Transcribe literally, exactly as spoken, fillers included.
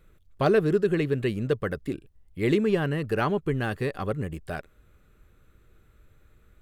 பல விருதுகளை வென்ற இந்தப் படத்தில் எளிமையான கிராமப் பெண்ணாக அவர் நடித்தார்.